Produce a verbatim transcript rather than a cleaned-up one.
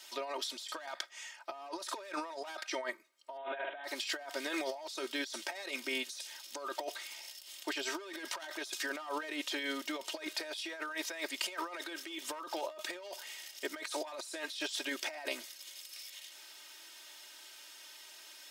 on it with some scrap. Uh, let's go ahead and run a lap joint on that backing strap, and then we'll also do some padding beads vertical, which is really good practice if you're not ready to do a plate test yet or anything. If you can't run a good bead vertical uphill, it makes a lot of sense just to do padding.